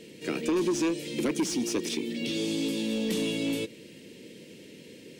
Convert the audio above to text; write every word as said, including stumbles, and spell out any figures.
K televize dva tisíce tři.